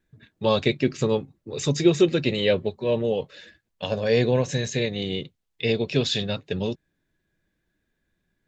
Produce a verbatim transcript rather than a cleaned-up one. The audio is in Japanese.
まあ結局その、卒業するときに、いや、僕はもう、あの、英語の先生に、英語教師になって戻